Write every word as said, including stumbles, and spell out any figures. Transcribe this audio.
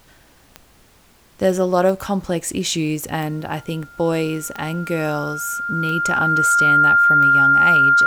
There's a lot of complex issues, and I think boys and girls need to understand that from a young age.